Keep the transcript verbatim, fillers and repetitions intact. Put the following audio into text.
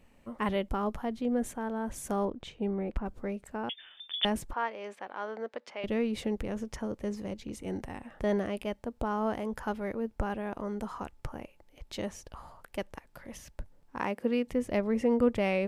Added bao bhaji masala, salt, turmeric, paprika. Best part is that other than the potato, you shouldn't be able to tell that there's veggies in there. Then I get the bao and cover it with butter on the hot plate. It just, oh, get that crisp. I could eat this every single day